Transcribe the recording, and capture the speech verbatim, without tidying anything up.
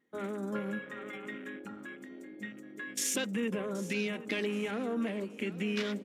सदरां दियां कलियां महकदियां